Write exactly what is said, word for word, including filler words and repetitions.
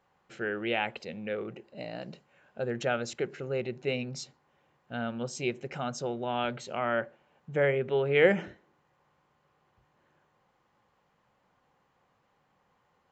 for React and Node and other JavaScript related things. Um, we'll see if the console logs are variable here.